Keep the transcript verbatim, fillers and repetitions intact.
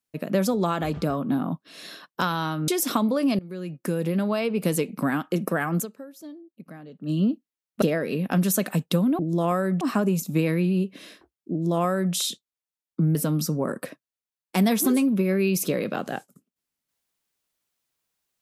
Like, there's a lot I don't know. Um, just humbling and really good in a way because it ground it grounds a person. It grounded me. But scary. I'm just like, I don't know large how these very large isms work. And there's something very scary about that.